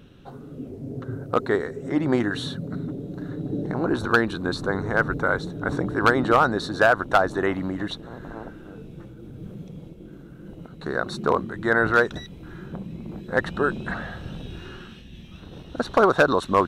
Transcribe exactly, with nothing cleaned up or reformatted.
Okay, eighty meters. And what is the range in this thing advertised? I think the range on this is advertised at eighty meters. Okay, I'm still in beginners, right? Expert. Let's play with headless mode.